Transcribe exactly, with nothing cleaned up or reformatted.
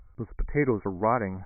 Those potatoes are rotting.